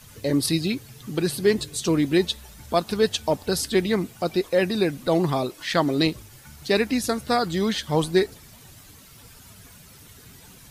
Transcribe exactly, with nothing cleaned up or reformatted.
M C जी, Brisbane story bridge, Perth विच Optus stadium ਅਤੇ Adelaide town hall शामिल ने। Charity संस्था ज्यूश हाउस के